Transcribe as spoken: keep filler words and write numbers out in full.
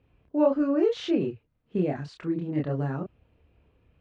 "Well, who is she?" he asked, reading it aloud.